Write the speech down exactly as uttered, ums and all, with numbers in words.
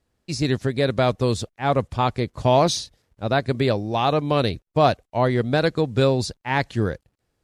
Easy to forget about those out-of-pocket costs. Now, that can be a lot of money, but are your medical bills accurate?